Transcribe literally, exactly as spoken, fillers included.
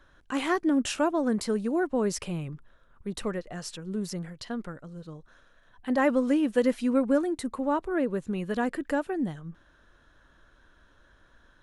I had no trouble until your boys came, retorted Esther, losing her temper a little, and I believe that if you were willing to cooperate with me that I could govern them.